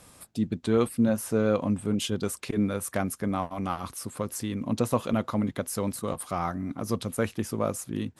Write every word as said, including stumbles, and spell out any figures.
die Bedürfnisse und Wünsche des Kindes ganz genau nachzuvollziehen und das auch in der Kommunikation zu erfragen. Also tatsächlich sowas wie,